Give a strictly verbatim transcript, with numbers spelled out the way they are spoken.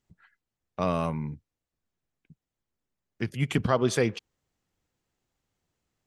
Um, if you could probably say